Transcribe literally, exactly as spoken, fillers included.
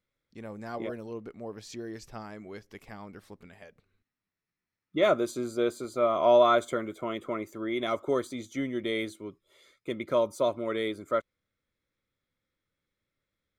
you know, now yeah. we're in a little bit more of a serious time with the calendar flipping ahead. Yeah, this is this is uh, all eyes turn to twenty twenty-three. Now, of course, these junior days will can be called sophomore days and freshman.